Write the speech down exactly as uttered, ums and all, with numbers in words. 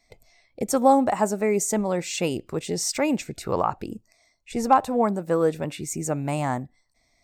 It's alone but has a very similar shape, which is strange for Tuolapi. She's about to warn the village when she sees a man.